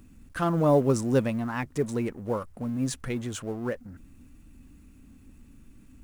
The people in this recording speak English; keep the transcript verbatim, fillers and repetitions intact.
Conwell was living and actively at work when these pages were written.